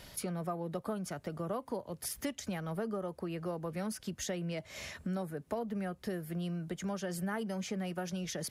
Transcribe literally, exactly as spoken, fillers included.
funkcjonowało do końca tego roku. Od stycznia nowego roku jego obowiązki przejmie nowy podmiot. W nim być może znajdą się najważniejsze